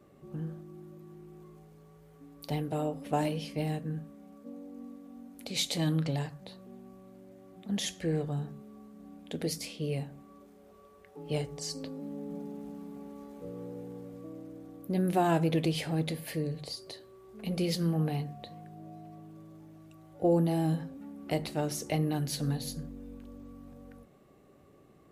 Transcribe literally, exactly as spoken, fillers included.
Dein Bauch weich werden, die Stirn glatt und spüre, du bist hier, jetzt. Nimm wahr, wie du dich heute fühlst, in diesem Moment, ohne etwas ändern zu müssen.